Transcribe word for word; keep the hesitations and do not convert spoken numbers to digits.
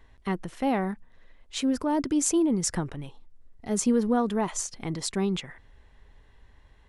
At the fair, she was glad to be seen in his company, as he was well dressed and a stranger.